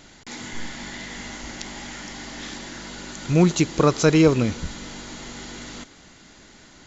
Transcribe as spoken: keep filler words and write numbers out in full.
мультик про царевны.